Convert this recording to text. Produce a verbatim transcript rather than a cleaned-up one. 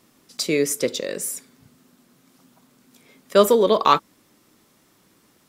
two stitches. Feels a little awkward.